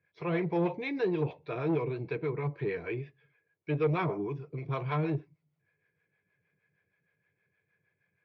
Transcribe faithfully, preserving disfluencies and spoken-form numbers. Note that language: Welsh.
Tra ein bod ni'n aelodau o'r Undeb Ewropeaidd, bydd y nawdd yn parhau.